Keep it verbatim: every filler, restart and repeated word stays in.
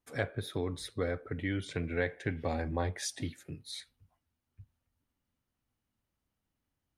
Both episodes were produced and directed by Mike Stephens.